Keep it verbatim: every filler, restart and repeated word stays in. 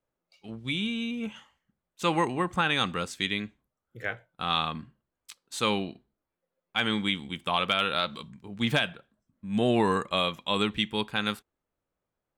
We so we're we're planning on breastfeeding. Okay. Um, so I mean we we've thought about it. Uh, we've had more of other people kind of